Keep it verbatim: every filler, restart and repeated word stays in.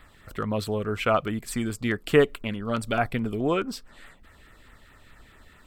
after a muzzleloader shot, but you can see this deer kick, and he runs back into the woods.